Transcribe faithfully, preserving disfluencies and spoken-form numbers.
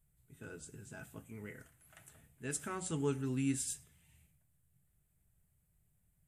because it is that fucking rare. This console was released